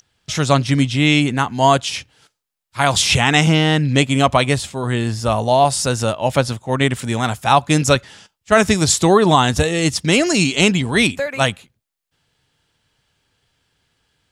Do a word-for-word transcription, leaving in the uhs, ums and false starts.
pressures on Jimmy G, not much. Kyle Shanahan making up, I guess, for his uh, loss as an offensive coordinator for the Atlanta Falcons. Like, I'm trying to think of the storylines. It's mainly Andy Reid. thirty Like,